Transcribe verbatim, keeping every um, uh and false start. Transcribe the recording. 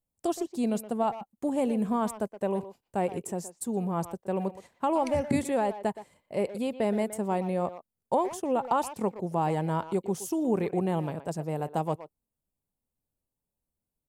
tosi kiinnostava puhelinhaastattelu, tai itse asiassa Zoom-haastattelu, mutta haluan vielä kysyä, että J P Metsävainio, onko sulla astrokuvaajana joku suuri unelma, jota sä vielä tavoittelet?